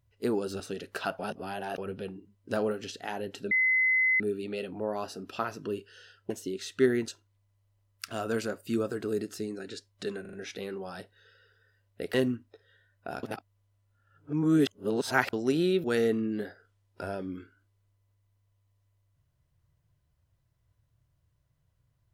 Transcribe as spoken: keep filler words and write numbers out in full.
it was necessarily to cut why that would have been, that would have just added to the movie, made it more awesome, possibly once the experience. Uh, there's a few other deleted scenes I just didn't understand why they can. Uh, I believe when um,